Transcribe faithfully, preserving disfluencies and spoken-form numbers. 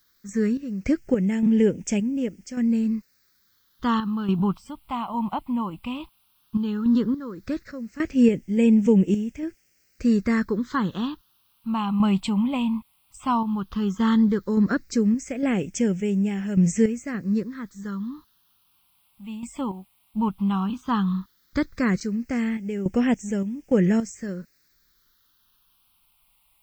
dưới hình thức của năng lượng chánh niệm, cho nên ta mời Bụt giúp ta ôm ấp nội kết. Nếu những nội kết không phát hiện lên vùng ý thức, thì ta cũng phải ép, mà mời chúng lên. Sau một thời gian được ôm ấp, chúng sẽ lại trở về nhà hầm dưới dạng những hạt giống. Ví dụ, Bụt nói rằng, tất cả chúng ta đều có hạt giống của lo sợ.